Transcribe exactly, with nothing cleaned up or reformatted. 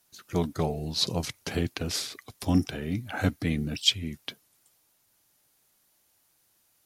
The goals of Tatuus Fonte have been achieved.